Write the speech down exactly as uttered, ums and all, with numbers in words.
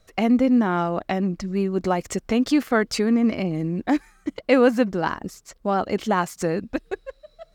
ending now, and we would like to thank you for tuning in. It was a blast while it lasted.